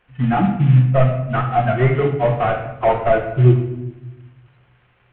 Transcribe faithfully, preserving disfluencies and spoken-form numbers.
Finanzminister nach einer Regelung außerhalb des Haushalts prüfen.